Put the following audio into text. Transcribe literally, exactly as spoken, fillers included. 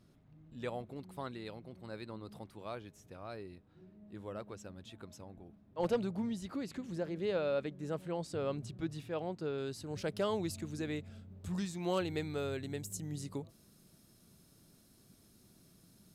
les rencontres, enfin les rencontres qu'on avait dans notre entourage, et cetera. Et, et voilà quoi, ça a matché comme ça en gros. En termes de goûts musicaux, est-ce que vous arrivez euh, avec des influences euh, un petit peu différentes euh, selon chacun, ou est-ce que vous avez plus ou moins les mêmes, euh, les mêmes styles musicaux ?